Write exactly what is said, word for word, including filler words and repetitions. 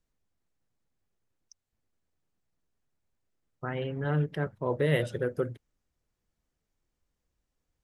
ফাইনালটা কবে সেটা তো